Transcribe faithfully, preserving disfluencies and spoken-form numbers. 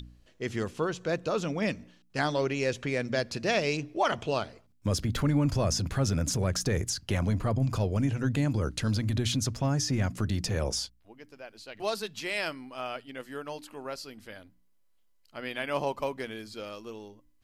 If your first bet doesn't win, download E S P N Bet today. What a play. Must be twenty-one plus and present in select states. Gambling problem? Call one eight hundred gambler. Terms and conditions apply. See app for details. We'll get to that in a second. Was a jam, uh, you know, if you're an old school wrestling fan. I mean, I know Hulk Hogan is a little